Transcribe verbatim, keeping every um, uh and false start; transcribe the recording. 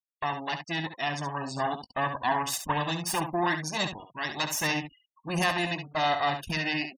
elected as a result of our spoiling. So, for example, right, let's say we have a, uh, a candidate